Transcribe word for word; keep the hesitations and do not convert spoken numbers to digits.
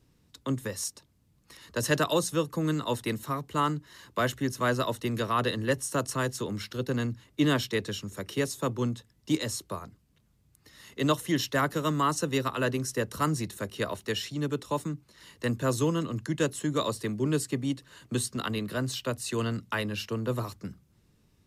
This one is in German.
und West. Das hätte Auswirkungen auf den Fahrplan, beispielsweise auf den gerade in letzter Zeit so umstrittenen innerstädtischen Verkehrsverbund, die S-Bahn. In noch viel stärkerem Maße wäre allerdings der Transitverkehr auf der Schiene betroffen, denn Personen- und Güterzüge aus dem Bundesgebiet müssten an den Grenzstationen eine Stunde warten.